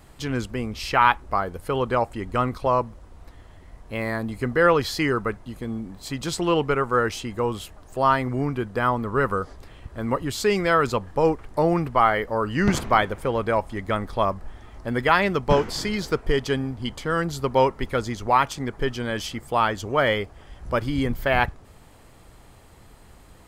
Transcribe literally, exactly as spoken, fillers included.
is being shot by the Philadelphia Gun Club, and you can barely see her, but you can see just a little bit of her as she goes flying wounded down the river. And what you're seeing there is a boat owned by or used by the Philadelphia Gun Club, and the guy in the boat sees the pigeon. He turns the boat because he's watching the pigeon as she flies away, but he in fact